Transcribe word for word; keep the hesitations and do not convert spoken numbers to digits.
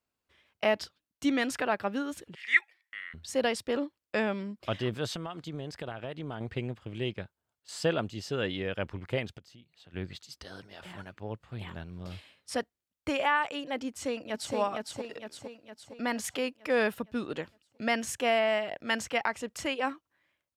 at de mennesker, der er gravides liv, sætter i spil. Øhm, og det er som om de mennesker, der har rigtig mange penge og privilegier, selvom de sidder i uh, Republikansk Parti, så lykkes de stadig med at ja. få en abort på en ja. eller anden måde. Så det er en af de ting, jeg tror, jeg tror, jeg tror, jeg tror man skal ikke øh, forbyde det. Man skal, man skal acceptere